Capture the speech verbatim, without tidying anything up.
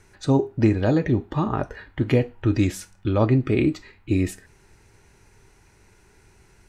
So the relative path to get to this login page is